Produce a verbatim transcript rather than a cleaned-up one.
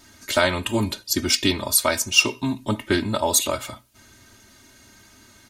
Klein und rund, sie bestehen aus weißen Schuppen und bilden Ausläufer.